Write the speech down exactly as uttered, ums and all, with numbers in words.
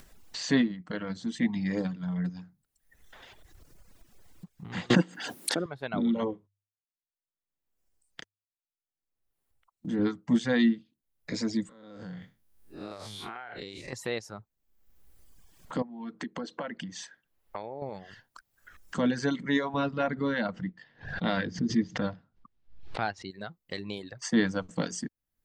Sí, pero eso sin idea, la verdad. Mm, Solo me suena uno. No, yo puse ahí, esa sí fue ¿Qué es eso? como tipo Sparkies. Oh, ¿Cuál es el río más largo de África? Ah, eso sí está. fácil, ¿no? El Nilo. Sí, esa fácil.